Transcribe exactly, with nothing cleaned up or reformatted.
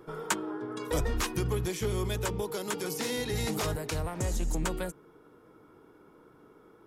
Depois deixou eu meter a boca no teu silicone. Foda que ela mexe com meu pensamento.